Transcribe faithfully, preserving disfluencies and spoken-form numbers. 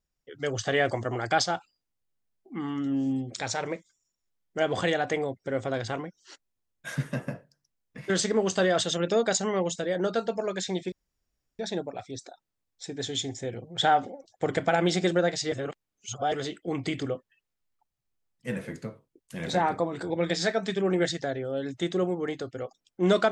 Me gustaría comprarme una casa, mm, casarme. La mujer ya la tengo, pero me falta casarme. Pero sí que me gustaría, o sea, sobre todo casarme me gustaría, no tanto por lo que significa, sino por la fiesta, si te soy sincero. O sea, porque para mí sí que es verdad que sería cero, o sea, por decirlo así, un título. En efecto, en O sea, efecto. como el, que- como el que se saca un título universitario, el título muy bonito, pero no